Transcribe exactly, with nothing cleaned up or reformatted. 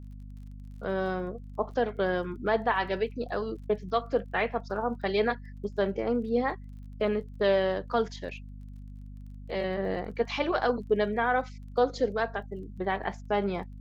آآ أكتر آه، مادة عجبتني أوي وكانت الدكتور بتاعتها بصراحة مخلّيانا مستمتعين بيها، كانت culture. آآ كانت حلوة أوي، كنا بنعرف culture بقى بتاعة ال بتاعة أسبانيا.